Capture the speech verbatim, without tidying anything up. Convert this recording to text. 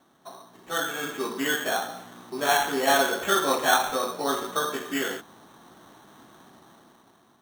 turned it into a beer tap. We've actually added a turbo tap so it pours the perfect beer.